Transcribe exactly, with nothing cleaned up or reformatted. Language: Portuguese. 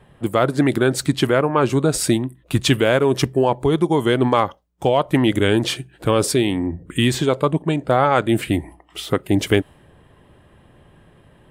de vários imigrantes que tiveram uma ajuda sim, que tiveram tipo um apoio do governo, uma cota imigrante. Então assim, isso já está documentado, enfim, só quem tiver